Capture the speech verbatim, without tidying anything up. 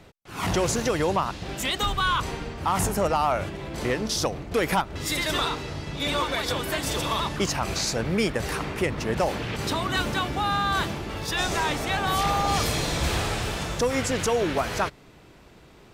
九十九油马决斗吧！阿斯特拉尔联手对抗，现身吧！电话怪兽三十九号，一场神秘的卡片决斗，抽量召唤，深海仙龙。周一至周五晚上